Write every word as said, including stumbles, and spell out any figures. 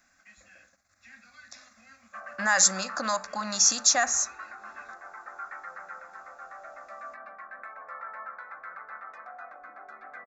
Нажми кнопку «Не сейчас».